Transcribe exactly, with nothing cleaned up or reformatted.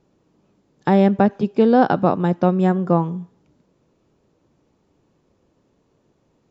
I am particular about my Tom Yam Goong